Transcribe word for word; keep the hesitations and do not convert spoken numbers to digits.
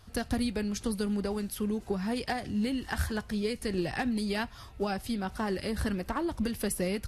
تقريبا مش تصدر مدونة سلوك وهيئة للأخلاقيات الأمنية. وفي مقال آخر متعلق بالفساد